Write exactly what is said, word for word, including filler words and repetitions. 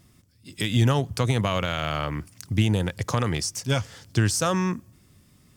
you know, talking about um, being an economist, yeah. there's some